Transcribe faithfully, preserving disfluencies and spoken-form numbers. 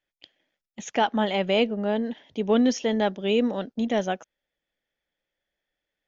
Es gab mal Erwägungen, die Bundesländer Bremen und Niedersachsen